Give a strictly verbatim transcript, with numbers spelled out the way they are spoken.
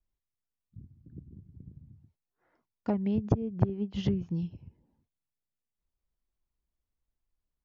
комедия девять жизней